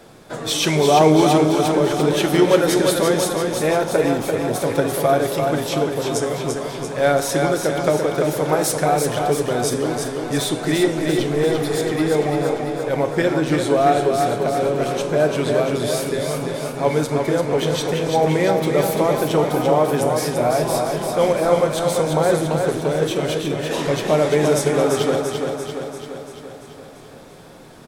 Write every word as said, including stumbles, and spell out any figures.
estimular o uso do transporte coletivo, e uma das questões é a tarifa, a questão tarifária. Aqui em Curitiba, por exemplo, é a segunda capital com a tarifa mais cara de todo o Brasil. Isso cria impedimentos, cria uma, é uma perda de usuários, a cada ano a gente perde usuários do sistema. Ao mesmo tempo, a gente tem um aumento da frota de automóveis nas cidades. Então, é uma discussão mais do que importante. Eu acho que está de parabéns a Assembleia Legislativa.